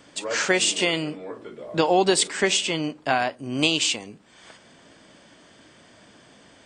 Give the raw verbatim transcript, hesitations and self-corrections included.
Christian, the oldest Christian uh, nation.